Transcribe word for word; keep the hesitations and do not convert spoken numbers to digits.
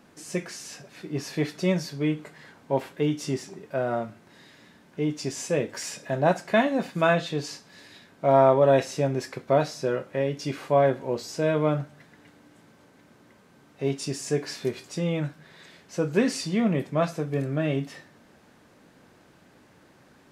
six is fifteenth week of eighty, uh, eighty-six, and that kind of matches uh, what I see on this capacitor, eighty-five oh seven, eighty-six fifteen. So this unit must have been made